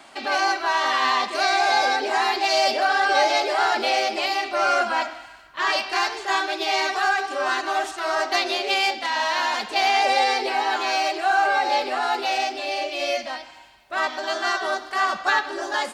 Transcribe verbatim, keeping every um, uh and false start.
Поплыла